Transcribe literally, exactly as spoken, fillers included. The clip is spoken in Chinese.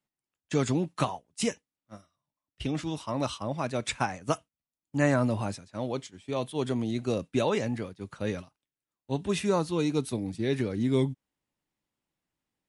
这种稿件啊，评书行的行话叫铲子。那样的话，小强我只需要做这么一个表演者就可以了，我不需要做一个总结者，一个